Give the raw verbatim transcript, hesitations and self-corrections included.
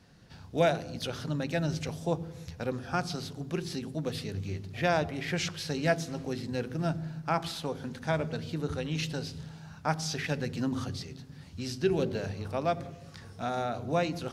ويترخنا مكان ترخو رمحاتس وبرتسي قوبة سيرجيت جاب يششك سيات نكوزي نرجنا أبصو حنت كارب دركيف غنيشتز أتس شادا جنم خزيد يزدر وده يقلب وايد